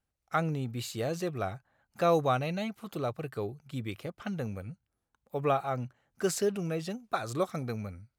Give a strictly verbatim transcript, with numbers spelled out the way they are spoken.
आंनि बिसिया जेब्ला गाव बानायनाय फुथुलाफोरखौ गिबिखेब फानदोंमोन, अब्ला आं गोसो दुंनायजों बाज्ल'खांदोंमोन।